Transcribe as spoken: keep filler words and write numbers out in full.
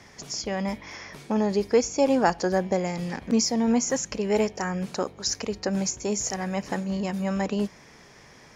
Uno di questi è arrivato da Belen. Mi sono messa a scrivere tanto, ho scritto a me stessa, alla mia famiglia, a mio marito.